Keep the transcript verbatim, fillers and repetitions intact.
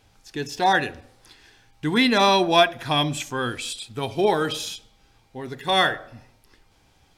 Let's get started. Do we know what comes first, the horse or the cart?